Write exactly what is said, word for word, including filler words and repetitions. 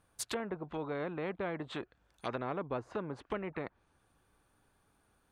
Bus ஸ்டாண்டுக்கு போக late ஆயிடுச்சு, அதனால் பஸ்ஸை மிஸ் பண்ணிட்டேன்.